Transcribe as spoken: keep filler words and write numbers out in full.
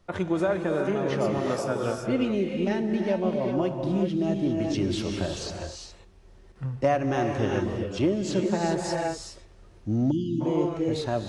اخی گذر کرده ببینید من میگم آقا ما گیر ندیم به جنس و فصل. در منطقه ما جنس و فصل مال تصور